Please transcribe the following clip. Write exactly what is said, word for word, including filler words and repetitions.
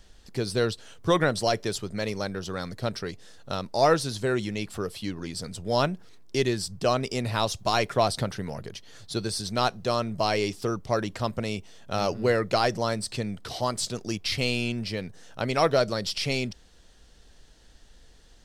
because there's programs like this with many lenders around the country. Um, ours is very unique for a few reasons. One, it is done in-house by Cross Country Mortgage. So this is not done by a third-party company uh, mm-hmm. where guidelines can constantly change. And I mean, our guidelines change.